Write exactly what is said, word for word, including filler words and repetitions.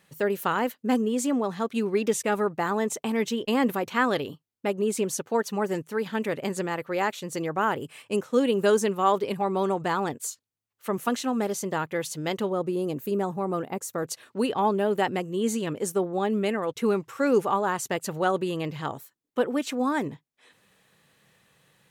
thirty-five. Magnesium will help you rediscover balance, energy, and vitality. Magnesium supports more than three hundred enzymatic reactions in your body, including those involved in hormonal balance. From functional medicine doctors to mental well-being and female hormone experts, we all know that magnesium is the one mineral to improve all aspects of well-being and health. But which one?